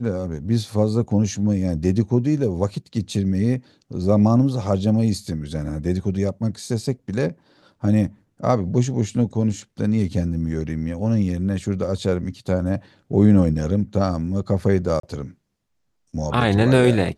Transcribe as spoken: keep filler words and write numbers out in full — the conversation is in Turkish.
Öyle abi, biz fazla konuşmayı, yani dedikoduyla vakit geçirmeyi, zamanımızı harcamayı istemiyoruz. Yani hani dedikodu yapmak istesek bile hani abi boşu boşuna konuşup da niye kendimi yorayım ya, onun yerine şurada açarım iki tane oyun oynarım, tamam mı, kafayı dağıtırım muhabbeti Aynen var yani. öyle.